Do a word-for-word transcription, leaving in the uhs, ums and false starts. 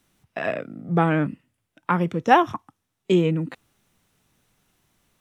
euh, ben, Harry Potter. Et donc,